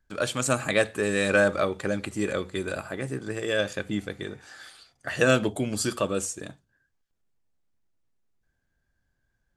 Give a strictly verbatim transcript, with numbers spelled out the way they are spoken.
تبقاش مثلا حاجات راب او كلام كتير او كده، حاجات اللي هي خفيفة كده. احيانا بتكون موسيقى بس يعني.